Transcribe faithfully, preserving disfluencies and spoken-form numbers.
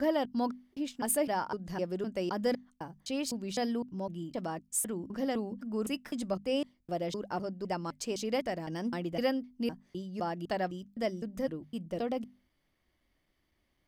ಮೊಘಲರ ಮೊಘಲರ ಅಸಹ್ಯ ಯುದ್ಧದ ವಿರುದ್ಧ ಅದರ ಶೇಷ ವಿಷಲ್ಲೂ ಮೊಘಲರು ಮೊಘಲರು ಗುರು ಸಿಖ್ ಬಹುತೇ ಅವರ ಶೂರ ಅಭದ್ದ ಮಾಛೆ ಶಿರತರನನ್ ಮಾಡಿದ ನಿರಂತರವಾಗಿ ತರವೀತದಲ್ಲಿ ಯುದ್ಧರು ಇದ್ದ ತೊಡಗಿ